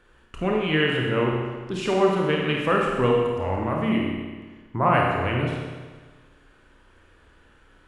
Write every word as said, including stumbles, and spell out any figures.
Twenty years ago, the shores of Italy first broke upon my view. My Aquinas,